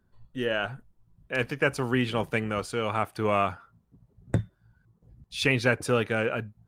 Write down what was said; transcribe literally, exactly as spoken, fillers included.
Yeah, I think that's a regional thing though, so you'll have to uh change that to like a, a